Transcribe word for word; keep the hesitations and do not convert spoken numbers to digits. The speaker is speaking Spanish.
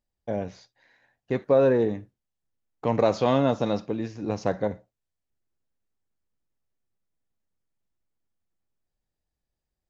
As- Qué padre. Con razón, hasta en las pelis la saca.